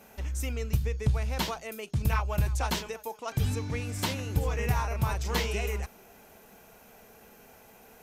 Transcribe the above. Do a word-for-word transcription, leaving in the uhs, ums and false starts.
Seemingly vivid when headbutting make you not wanna touch him. Therefore clutch a serene scene, poured it out of my dream.